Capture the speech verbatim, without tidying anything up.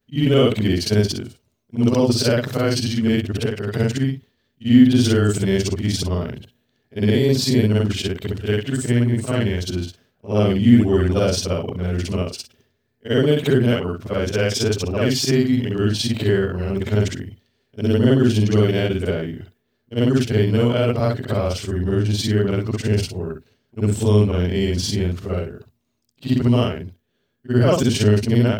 You know it can be expensive. And with all the sacrifices you made to protect our country, you deserve financial peace of mind. An A N C N membership can protect your family finances, allowing you to worry less about what matters most. AirMed Care Network provides access to life-saving emergency care around the country, and their members enjoy an added value. Members pay no out-of-pocket costs for emergency or medical transport when flown by an A N C N provider. Keep in mind, your health insurance may not